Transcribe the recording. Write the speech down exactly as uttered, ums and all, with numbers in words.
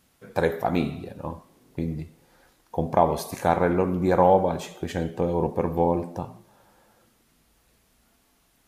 tre famiglie, no? Quindi compravo sti carrelloni di roba a cinquecento euro per volta.